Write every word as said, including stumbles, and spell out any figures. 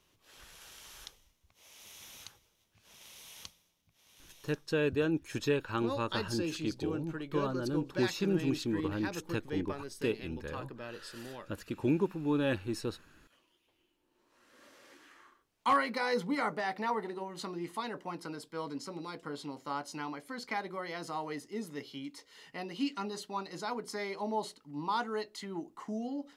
주택자에 대한 규제 강화가 한 축이고 또 하나는 도심 중심으로 한 주택 공급 확대인데요. 특히 공급 부분에 있어서 Alright guys, we are back. Now we're going to go over some of the finer points on this build and some of my personal thoughts. Now my first category, as always, is the heat. And the heat on this one is, I would say, almost moderate to cool